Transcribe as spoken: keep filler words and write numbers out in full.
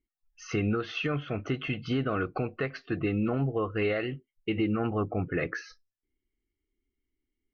Ces notions sont étudiées dans le contexte des nombres réels et des nombres complexes.